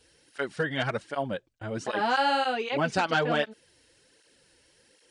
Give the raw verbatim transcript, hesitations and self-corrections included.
f- figuring out how to film it. I was like, oh, yeah, one time I went,